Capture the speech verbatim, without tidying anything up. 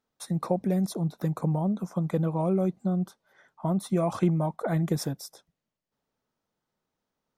Er ist in Koblenz unter dem Kommando von Generalleutnant Hans-Joachim Mack eingesetzt.